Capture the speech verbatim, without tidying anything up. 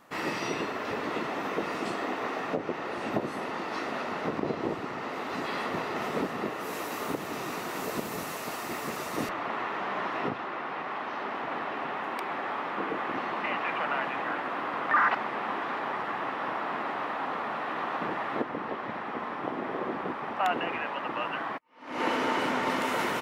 Uh, negative on the buzzer.